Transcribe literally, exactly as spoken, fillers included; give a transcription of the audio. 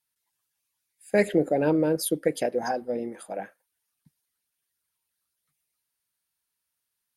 فکر میکنم من سوپ کدو حلوایی میخورم.